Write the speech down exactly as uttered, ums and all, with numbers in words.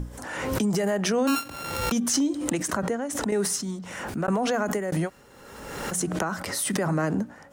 Indiana Jones, E T, l'extraterrestre, mais aussi Maman, j'ai raté l'avion, Jurassic Park, Superman,